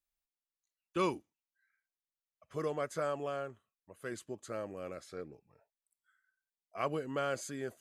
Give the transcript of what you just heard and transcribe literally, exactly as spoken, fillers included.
Dude, I put on my timeline, my Facebook timeline, I said, look, man, I wouldn't mind seeing